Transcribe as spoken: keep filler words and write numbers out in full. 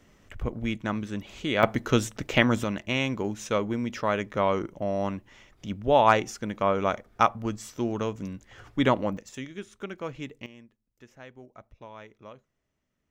to put weird numbers in here because the camera's on an angle. So when we try to go on the Y, it's going to go like upwards sort of, and we don't want that. So you're just going to go ahead and disable apply local.